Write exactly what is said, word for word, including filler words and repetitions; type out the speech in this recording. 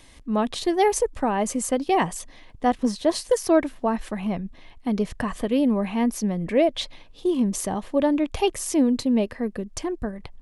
Much to their surprise, he said yes, that was just the sort of wife for him, and if Catherine were handsome and rich, he himself would undertake soon to make her good-tempered.